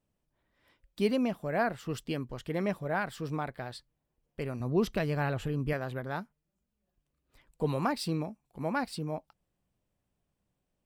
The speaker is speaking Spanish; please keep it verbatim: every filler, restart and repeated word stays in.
Quiere mejorar sus tiempos, quiere mejorar sus marcas, pero no busca llegar a las Olimpiadas, ¿verdad? Como máximo, como máximo,